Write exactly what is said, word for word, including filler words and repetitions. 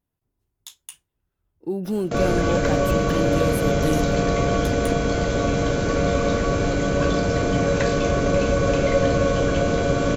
ugwu nke mbụ kacha oke ndị eze dum.